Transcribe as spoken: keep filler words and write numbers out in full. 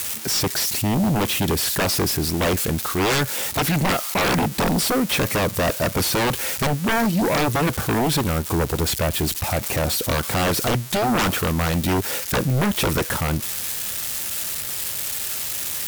sixteen, in which he discusses his life and career. If you've not already done so, check out that episode. And while you are there perusing our Global Dispatches podcast archives, I do want to remind you that much of the content